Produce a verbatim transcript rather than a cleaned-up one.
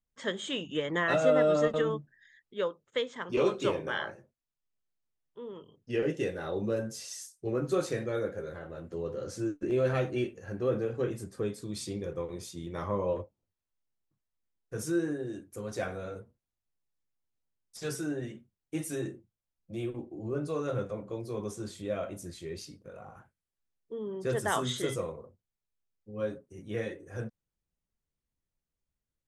程序员啊，呃、现在不是就有非常多种嘛？嗯，有一点啊，我们我们做前端的可能还蛮多的，是因为他一很多人就会一直推出新的东西，然后可是怎么讲呢？就是一直你无论做任何东工作都是需要一直学习的啦。嗯，就只是这种，我也很